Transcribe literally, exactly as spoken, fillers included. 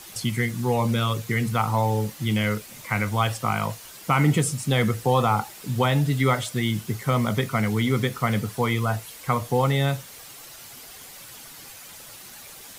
So you drink raw milk, you're into that whole, you know, kind of lifestyle. But I'm interested to know before that, when did you actually become a Bitcoiner? Were you a Bitcoiner before you left California?